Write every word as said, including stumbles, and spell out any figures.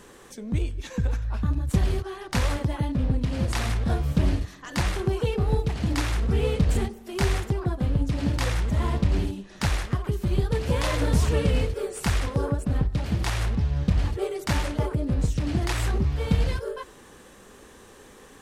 To me. I'm gonna tell you about a boy that I knew when he was a friend. I like the way he moved, he moved ribs and feels through my veins when he looked at me. I could feel the chemistry. This boy was not perfect. I played his body like an instrument, something about